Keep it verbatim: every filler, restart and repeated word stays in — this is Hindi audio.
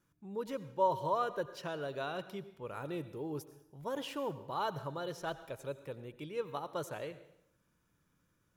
मुझे बहुत अच्छा लगा कि पुराने दोस्त वर्षों बाद हमारे साथ कसरत करने के लिए वापस आए।